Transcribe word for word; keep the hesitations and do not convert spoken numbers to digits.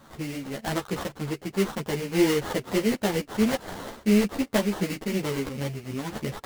Et, alors que certains députés sont allés cette série, paraît-il, et puis paraît que les télés dans les journaux du dimanche,